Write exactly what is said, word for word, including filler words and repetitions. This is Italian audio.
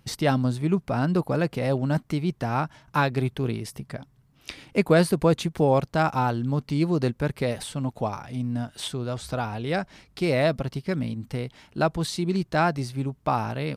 stiamo sviluppando quella che è un'attività agrituristica. E questo poi ci porta al motivo del perché sono qua in Sud Australia, che è praticamente la possibilità di sviluppare